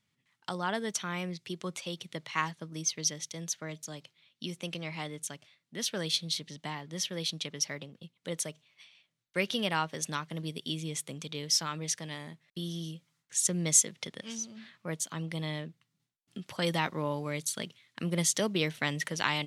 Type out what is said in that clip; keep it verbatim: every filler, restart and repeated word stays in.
A lot of the times people take the path of least resistance where it's like you think in your head it's like this relationship is bad, this relationship is hurting me. But it's like breaking it off is not going to be the easiest thing to do. So I'm just going to be submissive to this, mm-hmm. where it's I'm going to play that role where it's like I'm going to still be your friends because I